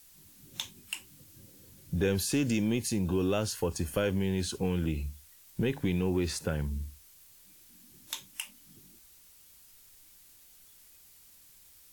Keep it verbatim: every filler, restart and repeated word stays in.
Dem say the meeting go last forty-five minutes only. Make we no waste time.